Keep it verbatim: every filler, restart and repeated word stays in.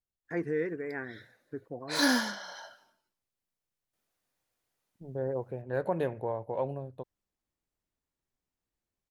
thay thế được a i, hơi khó đấy. Ok, ok, đấy là quan điểm của của ông thôi.